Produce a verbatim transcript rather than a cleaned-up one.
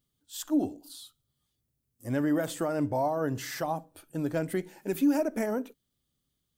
schools, in every restaurant and bar and shop in the country. And if you had a parent